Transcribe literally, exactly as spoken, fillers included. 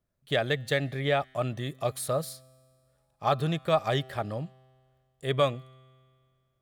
କି Alexandria on the Oxus, ଆଧୁନିକ I Khanoum ଏବଂ